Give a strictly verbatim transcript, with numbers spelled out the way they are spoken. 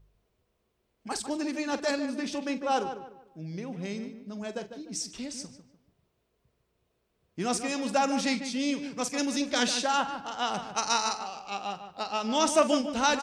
Mas quando ele veio na terra, ele nos deixou bem claro: o meu reino não é daqui, esqueçam. E nós queremos dar um jeitinho, nós queremos encaixar a, a, a, a, a, a nossa vontade